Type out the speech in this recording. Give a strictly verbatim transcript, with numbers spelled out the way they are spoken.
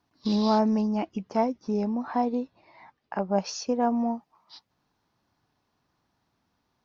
ntiwamenya ibyagiyemo hari abashyiramo